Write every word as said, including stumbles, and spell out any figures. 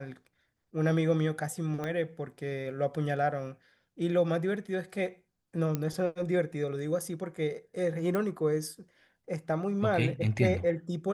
un amigo mío casi muere porque lo apuñalaron. Y lo más divertido es que, no, no eso no es divertido, lo digo así porque es irónico, es, está muy Ok, mal, es que entiendo. el tipo